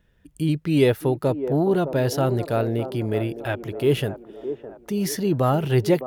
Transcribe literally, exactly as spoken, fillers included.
E P F O का पूरा पैसा निकालने की मेरी एप्लिकेशन तीसरी बार रिजेक्ट